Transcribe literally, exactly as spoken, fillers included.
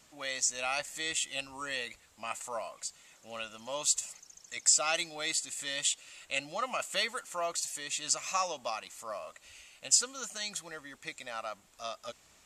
ways that I fish and rig my frogs. One of the most exciting ways to fish, and one of my favorite frogs to fish, is a hollow body frog. And some of the things whenever you're picking out a, a, a